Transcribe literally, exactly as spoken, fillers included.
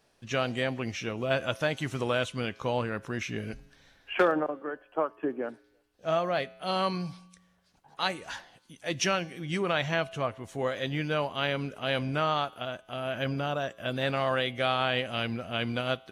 the John Gambling Show. La- uh, thank you for the last-minute call here. I appreciate it. Sure, no, great to talk to you again. All right. Um, I, uh, John, you and I have talked before, and you know I am I am not uh, I am not a, an N R A guy. I'm I'm not